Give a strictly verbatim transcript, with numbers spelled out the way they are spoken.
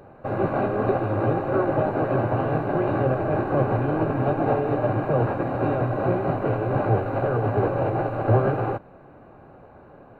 until six p m Tuesday for Carol World.